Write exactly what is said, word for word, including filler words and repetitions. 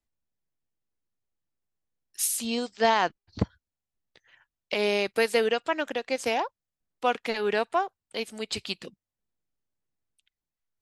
Ciudad. Eh, pues de Europa no creo que sea, porque Europa es muy chiquito.